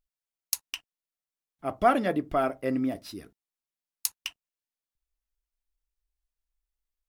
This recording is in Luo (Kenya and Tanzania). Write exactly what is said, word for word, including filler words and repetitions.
Apar nyadipar en mia achiel.